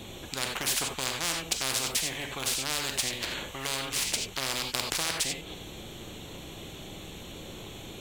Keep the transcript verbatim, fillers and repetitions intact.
that Christopher Hunt, as a T V personality, launched um, a party